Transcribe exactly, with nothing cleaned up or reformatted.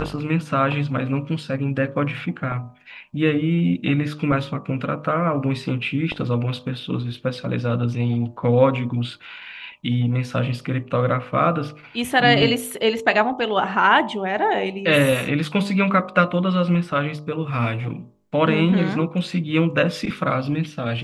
essas mensagens, mas não conseguem decodificar. E aí eles começam a contratar alguns cientistas, algumas pessoas especializadas em códigos e mensagens criptografadas. Isso era, e eles, eles pegavam pelo rádio, era? é, Eles. eles conseguiam captar todas as mensagens pelo rádio, porém eles não Uhum. conseguiam decifrar as mensagens.